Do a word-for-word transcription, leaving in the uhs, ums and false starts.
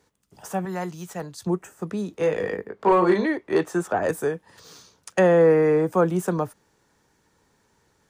Og så vil jeg lige tage en smut forbi øh, på en ny øh, tidsrejse, øh, for ligesom at